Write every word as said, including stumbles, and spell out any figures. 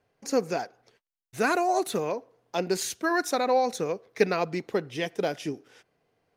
of that. That altar and the spirits at that altar can now be projected at you.